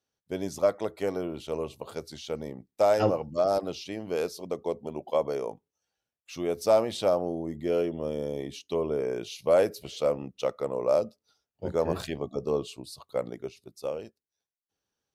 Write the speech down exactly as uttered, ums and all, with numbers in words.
ונזרק לכלא לשלוש וחצי שנים. שתיים, ארבעה אנשים ועשר דקות מנוחה ביום. כשהוא יצא משם הוא היגר עם אשתו לשוויץ, ושם צ'קה נולד, וגם אחיו הגדול שהוא שחקן ליגה שוויצרית.